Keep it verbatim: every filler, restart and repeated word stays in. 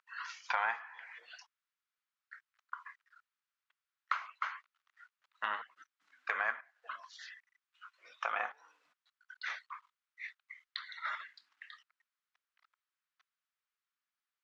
تمام. مم. تمام. تمام.